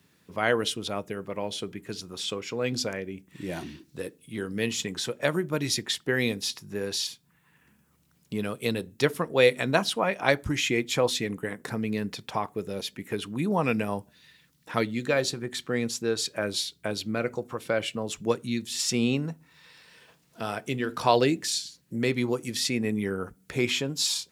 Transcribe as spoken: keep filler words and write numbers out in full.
virus was out there, but also because of the social anxiety yeah. that you're mentioning. So everybody's experienced this, you know, in a different way. And that's why I appreciate Chelsea and Grant coming in to talk with us, because we want to know how you guys have experienced this as, as medical professionals, what you've seen uh, in your colleagues, maybe what you've seen in your patients,